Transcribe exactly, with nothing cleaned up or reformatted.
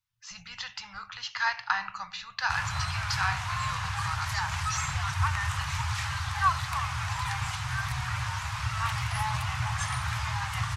Sie bietet die Möglichkeit, einen Computer als digitalen Videorekorder zu nutzen.